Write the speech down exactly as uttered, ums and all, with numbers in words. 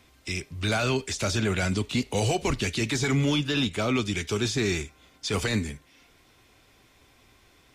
Eh, Blado está celebrando aquí, ojo, porque aquí hay que ser muy delicado, los directores se, se ofenden.